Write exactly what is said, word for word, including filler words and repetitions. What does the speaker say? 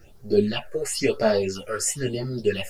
de l'aposiopèse, un synonyme de la